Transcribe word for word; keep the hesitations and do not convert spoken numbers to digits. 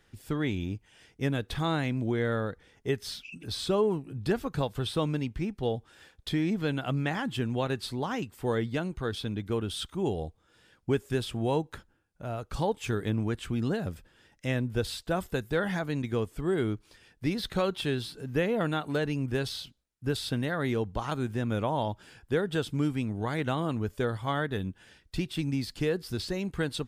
three in a time where it's so difficult for so many people to even imagine what it's like for a young person to go to school with this woke uh, culture in which we live. And the stuff that they're having to go through, these coaches, they are not letting this this scenario bother them at all. They're just moving right on with their heart and teaching these kids the same principles